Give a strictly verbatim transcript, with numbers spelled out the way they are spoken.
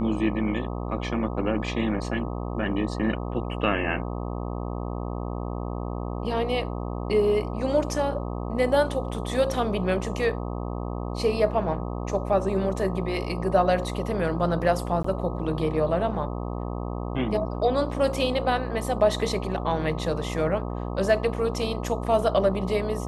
muz yedin mi akşama kadar bir şey yemesen bence seni tok tutar yani. Yani e, yumurta neden tok tutuyor tam bilmiyorum. Çünkü şeyi yapamam. Çok fazla yumurta gibi gıdaları tüketemiyorum. Bana biraz fazla kokulu geliyorlar ama Hı ya hı. onun proteini ben mesela başka şekilde almaya çalışıyorum. Özellikle protein çok fazla alabileceğimiz